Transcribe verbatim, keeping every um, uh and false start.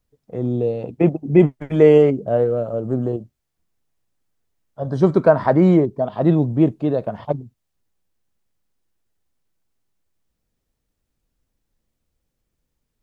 البيبي بيبي بلاي، ايوه البيبي بلاي. انت شفته كان حديد، كان حديد وكبير كده، كان حجم.